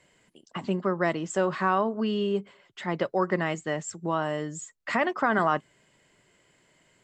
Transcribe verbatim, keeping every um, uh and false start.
I think we're ready. So how we tried to organize this was kind of chronological.